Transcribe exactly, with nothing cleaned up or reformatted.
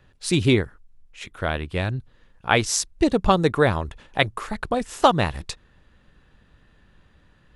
"See here," she cried again. "I spit upon the ground and crack my thumb at it."